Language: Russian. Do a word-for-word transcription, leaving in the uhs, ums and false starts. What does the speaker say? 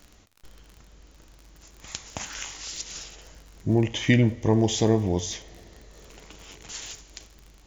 мультфильм про мусоровоз